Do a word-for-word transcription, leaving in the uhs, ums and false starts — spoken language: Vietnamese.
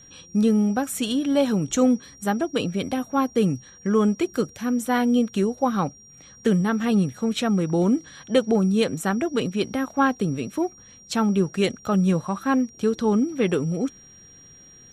Nhưng bác sĩ Lê Hồng Trung, Giám đốc Bệnh viện Đa khoa tỉnh, luôn tích cực tham gia nghiên cứu khoa học. Từ năm hai nghìn không trăm mười bốn, được bổ nhiệm Giám đốc Bệnh viện Đa khoa tỉnh Vĩnh Phúc trong điều kiện còn nhiều khó khăn, thiếu thốn về đội ngũ.